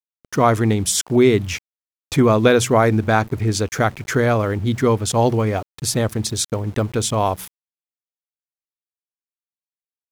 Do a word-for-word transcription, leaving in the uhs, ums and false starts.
driver named Squidge to uh, let us ride in the back of his uh, tractor trailer, and he drove us all the way up to San Francisco and dumped us off.